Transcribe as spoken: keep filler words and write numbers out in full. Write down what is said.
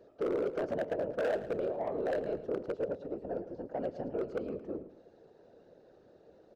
তো তাছাড়া একটা কারণ একদমই অনলাইনে চলছে, সরাসরি এখানে দেখতেছেন কানেকশন রয়েছে ইউটিউব